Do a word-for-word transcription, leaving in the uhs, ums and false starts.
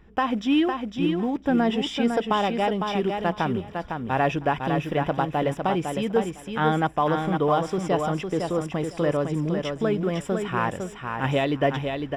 Tardio, Tardio e luta na justiça, justiça para garantir para o tratamento. tratamento. Para ajudar quem para enfrenta batalhas parecidas, parecidas, a Ana Paula a Ana fundou Paula a Associação de Pessoas com Esclerose Múltipla e Doenças Raras. A realidade, a realidade